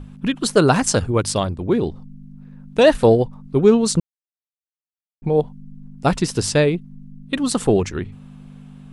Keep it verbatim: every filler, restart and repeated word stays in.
but it was the latter who had signed the will. Therefore, the will was no more. That is to say, it was a forgery.